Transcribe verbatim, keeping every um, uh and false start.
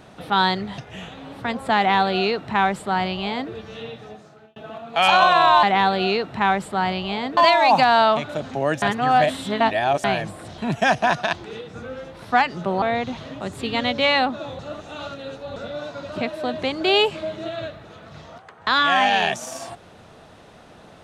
Fun. Front side alley-oop, power sliding in. Oh. Alley-oop, power sliding in. Oh, there we go. Kickflip boards. That's your now time. Nice. Front board. What's he gonna do? Kickflip Indy. Nice. Yes.